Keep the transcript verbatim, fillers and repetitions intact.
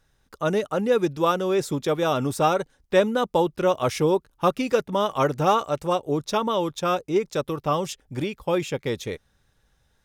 અને અન્ય વિદ્વાનોએ સૂચવ્યા અનુસાર, તેમના પૌત્ર અશોક હકીકતમાં અડધા અથવા ઓછામાં ઓછા એક ચતુર્થાંશ ગ્રીક હોઈ શકે છે.